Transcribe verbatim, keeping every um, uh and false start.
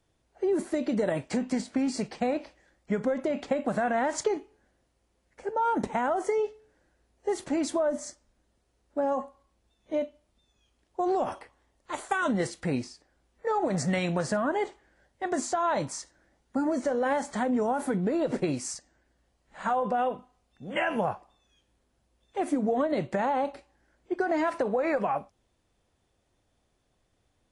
Are you thinking that I took this piece of cake, your birthday cake, without asking? Come on, Palsy. This piece was, well, it, well, look, I found this piece. No one's name was on it. And besides, when was the last time you offered me a piece? How about never? If you want it back, you're going to have to wait about